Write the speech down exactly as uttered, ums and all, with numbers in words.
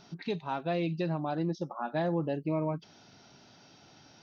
उठ के भागा, एक जन हमारे में से भागा है, वो डर के मारे वहां